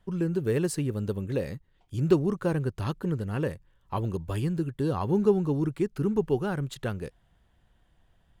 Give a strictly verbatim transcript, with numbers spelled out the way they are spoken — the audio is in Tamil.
ஊர்ல இருந்து வேலை செய்ய வந்தவங்கள இந்த ஊர்க்காரங்க தாக்குனதுனால அவங்க பயந்துகிட்டு அவங்கவங்க ஊருக்கே திரும்ப போக ஆரம்பிச்சுட்டாங்க.